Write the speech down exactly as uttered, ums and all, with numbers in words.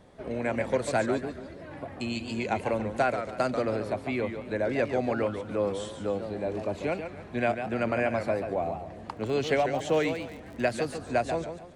una mejor salud y, y afrontar tanto los desafíos de la vida como los, los, los de la educación de una, de una manera más adecuada. Nosotros llevamos hoy las, las once